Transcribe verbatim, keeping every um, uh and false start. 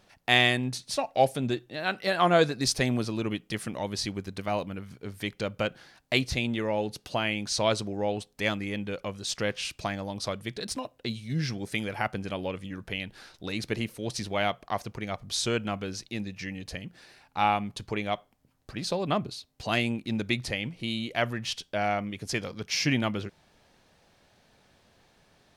And it's not often that, and I know that this team was a little bit different, obviously, with the development of, of Victor, but eighteen-year-olds playing sizable roles down the end of the stretch, playing alongside Victor, it's not a usual thing that happens in a lot of European leagues, but he forced his way up after putting up absurd numbers in the junior team um, to putting up pretty solid numbers. Playing in the big team, he averaged, um, you can see the, the shooting numbers